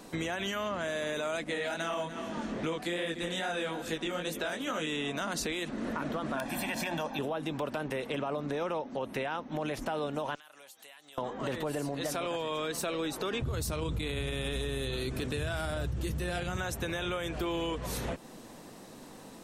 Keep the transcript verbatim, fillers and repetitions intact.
Mi año, eh, la verdad que he ganado lo que tenía de objetivo en este año y nada, seguir. Antoine, ¿para ti sigue siendo igual de importante el Balón de Oro o te ha molestado no ganarlo este año después del Mundial? Es algo, es algo histórico, es algo que, que, te da, que te da ganas tenerlo en tu...